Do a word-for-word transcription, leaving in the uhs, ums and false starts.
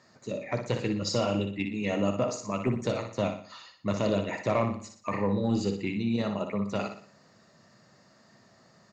حتى في المسائل الدينية لا بأس ما دمت أنت مثلا احترمت الرموز الدينية، ما دمت